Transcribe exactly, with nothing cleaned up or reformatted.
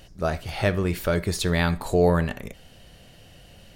like heavily focused around core and